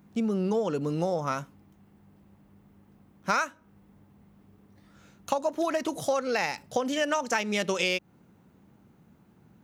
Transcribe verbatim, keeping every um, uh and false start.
นี่มึงโง่หรือมึงโง่ฮะฮะเขาก็พูดได้ทุกคนแหละคนที่จะนอกใจเมียตัวเอง